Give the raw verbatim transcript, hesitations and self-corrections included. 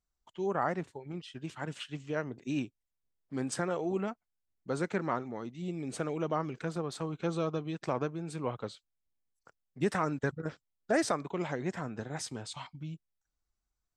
دكتور عارف هو مين شريف، عارف شريف بيعمل ايه. من سنة أولى بذاكر مع المعيدين، من سنة أولى بعمل كذا بسوي كذا، ده بيطلع ده بينزل وهكذا. جيت عند الرسم، دايس عند كل حاجة. جيت عند الرسم يا صاحبي،